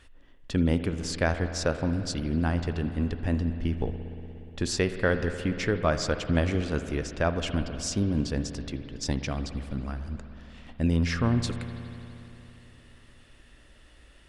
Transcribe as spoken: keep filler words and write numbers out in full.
to make of the scattered settlements a united and independent people, to safeguard their future by such measures as the establishment of Seamen's Institute at Saint John's, Newfoundland, and the insurance of